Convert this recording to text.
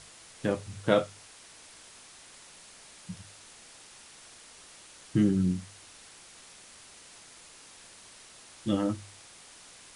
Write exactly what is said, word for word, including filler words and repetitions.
ครับครับอืมนะฮะ